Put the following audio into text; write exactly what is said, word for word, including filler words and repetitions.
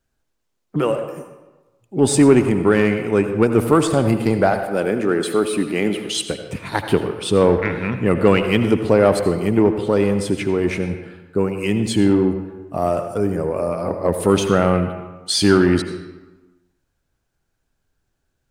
I mean, like, we'll see what he can bring. Like when the first time he came back from that injury, his first few games were spectacular. So, mm-hmm. you know, going into the playoffs, going into a play-in situation, going into uh, you know a, a first-round series.